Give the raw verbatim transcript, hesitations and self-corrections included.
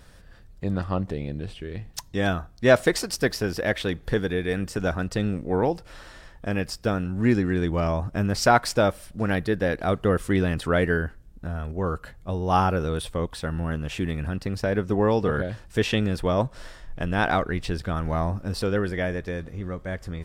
in the hunting industry. Yeah. Yeah. Fix-It Sticks has actually pivoted into the hunting world, and it's done really, really well. And the sock stuff, when I did that outdoor freelance writer uh, work, a lot of those folks are more in the shooting and hunting side of the world, or okay. fishing as well. And that outreach has gone well. And so there was a guy that did, he wrote back to me